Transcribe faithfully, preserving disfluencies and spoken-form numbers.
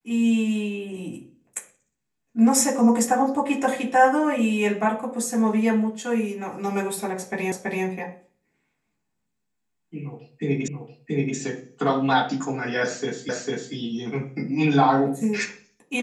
y no sé, como que estaba un poquito agitado y el barco pues se movía mucho y no, no me gustó la experiencia. No, tiene, no, tiene que ser traumático marearse así así en un lago. Sí. Y